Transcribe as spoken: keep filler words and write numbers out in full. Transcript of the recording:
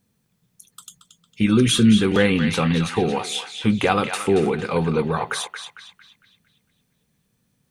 He loosened the reins on his horse, who galloped forward over the rocks.